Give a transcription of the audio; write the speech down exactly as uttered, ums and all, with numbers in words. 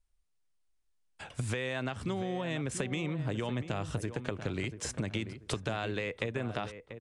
ואנחנו מסיימים היום את החזית הכלכלית. נגיד תודה לעדן רך